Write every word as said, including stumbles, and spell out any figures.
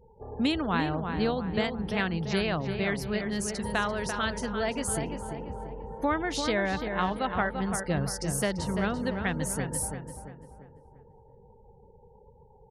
Meanwhile, Meanwhile the old the Benton old County Benton Jail County bears witness to Fowler's haunted legacy. legacy. Former, Former Sheriff, Sheriff Alva Hartman's ghost is said to roam the premises.